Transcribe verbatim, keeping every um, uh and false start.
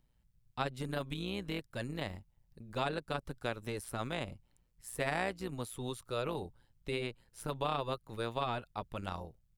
अजनबियें दे कन्नै गल्ल-कत्थ करदे समें सैह्‌ज मसूस करो ते सभावक व्यहार अपनाओ।